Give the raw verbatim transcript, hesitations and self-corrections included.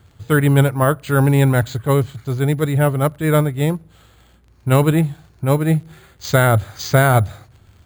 thirty-minute mark, Germany and Mexico. If, does anybody have an update on the game? Nobody? Nobody? Sad, sad.